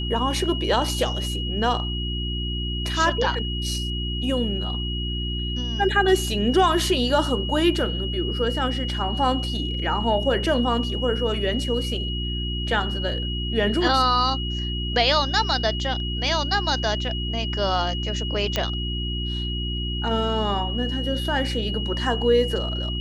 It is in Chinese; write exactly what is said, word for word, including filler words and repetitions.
然后是个比较小型的插电用的。那它的形状是一个很规整的，比如说像是长方体，然后或者正方体，或者说圆球形这样子的圆柱体。嗯，没有那么的正，没有那么的正，那个就是规整。嗯，那它就算是一个不太规则的。